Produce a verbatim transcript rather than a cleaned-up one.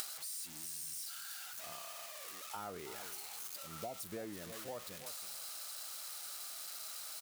sepsis uh, area, and that's very important.